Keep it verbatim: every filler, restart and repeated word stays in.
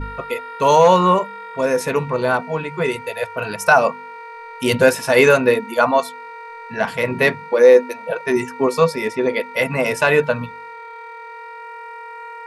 porque todo puede ser un problema público y de interés para el Estado. Y entonces es ahí donde, digamos, la gente puede tenerte discursos y decirle que es necesario también